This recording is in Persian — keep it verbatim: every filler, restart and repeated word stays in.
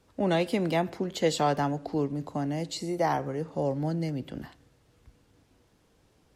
اونایی که میگن پول چش آدمو کور میکنه چیزی درباره هورمون نمیدونن.